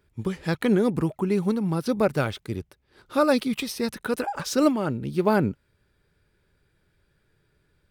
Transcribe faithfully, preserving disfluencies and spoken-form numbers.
بہٕ ہیٚکہٕ نہٕ بروکولی ہنٛد مزٕ برداشت کٔرتھ حالانکہ یہ چھ صحتہٕ خٲطرٕ اصل ماننہٕ یوان۔